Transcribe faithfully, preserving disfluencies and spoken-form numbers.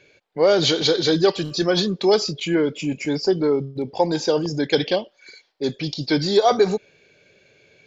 Ouais, j'a- j'a- j'allais dire, tu t'imagines, toi, si tu, euh, tu, tu essaies de, de prendre les services de quelqu'un et puis qui te dit, ah, ben vous